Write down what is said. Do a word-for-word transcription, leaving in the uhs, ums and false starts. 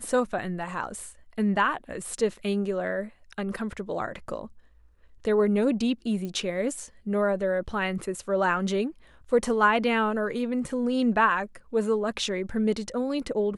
sofa in the house, and that a stiff, angular, uncomfortable article. There were no deep easy chairs, nor other appliances for lounging, for to lie down or even to lean back was a luxury permitted only to old